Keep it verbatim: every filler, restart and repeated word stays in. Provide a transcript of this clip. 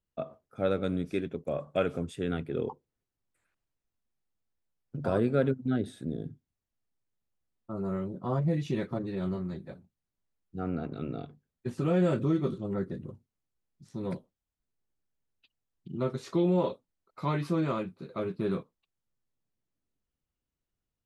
あ体が抜けるとかあるかもしれないけど、ガあ、リガリはないっすね。あ、なるほど。アンヘルシーな感じにはなんないんだ。なんないなんない。で、その間はどういうこと考えてんの？その、なんか思考も変わりそうにはある、ある程度。